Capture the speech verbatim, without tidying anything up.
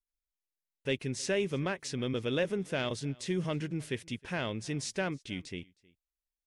They can save a maximum of eleven thousand two hundred fifty pounds in stamp duty.